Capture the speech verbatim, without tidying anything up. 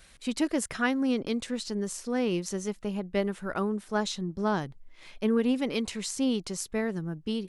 She took as kindly an interest in the slaves as if they had been of her own flesh and blood, and would even intercede to spare them a beating.